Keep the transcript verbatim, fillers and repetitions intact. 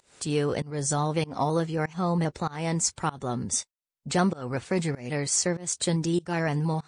you in resolving all of your home appliance problems. Jumbo Refrigerators Service Chandigarh and Mohali.